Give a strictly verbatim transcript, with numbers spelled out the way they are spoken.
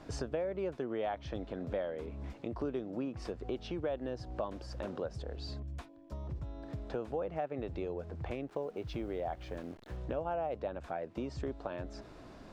The severity of the reaction can vary, including weeks of itchy redness, bumps, and blisters. To avoid having to deal with a painful, itchy reaction, know how to identify these three plants